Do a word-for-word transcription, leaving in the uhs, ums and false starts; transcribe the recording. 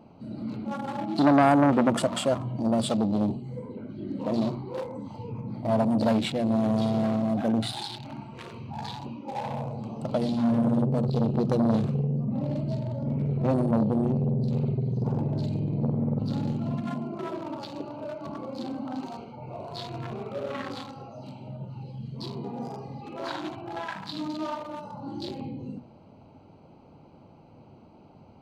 Tinamaan nung bumagsak siya mula sa bubong. Ano? Parang dry siya na galis. Saka yung pagtuluputan niya. Yun, magdumi.